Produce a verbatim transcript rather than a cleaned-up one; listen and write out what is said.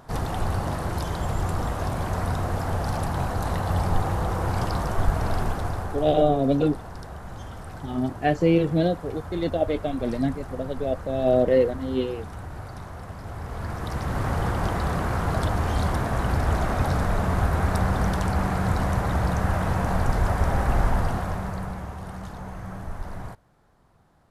थोड़ा मतलब हाँ ऐसे ही उसमें ना, तो उसके लिए तो आप एक काम कर लेना कि थोड़ा सा जो आपका रहेगा ना ये,